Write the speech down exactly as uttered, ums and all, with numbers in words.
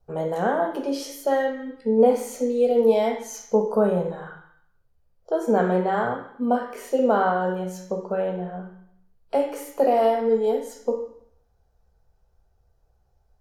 znamená, když jsem nesmírně spokojená. To znamená maximálně spokojená, extrémně spokojená.